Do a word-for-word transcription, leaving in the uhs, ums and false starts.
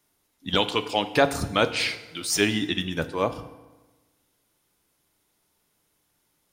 Il entreprend quatre matchs de séries éliminatoires.